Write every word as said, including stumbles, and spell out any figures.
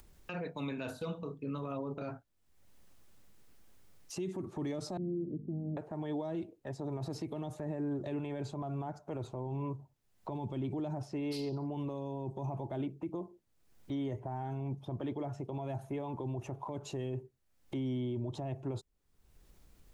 La recomendación, porque no va a otra. Sí, Furiosa está muy guay. Eso, no sé si conoces el, el universo Mad Max, pero son como películas así en un mundo post-apocalíptico y están, son películas así como de acción con muchos coches y muchas explosiones.